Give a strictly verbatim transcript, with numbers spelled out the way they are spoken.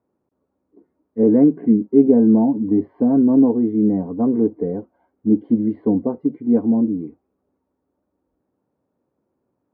Elle inclut également des saints non originaires d'Angleterre mais qui lui sont particulièrement liés.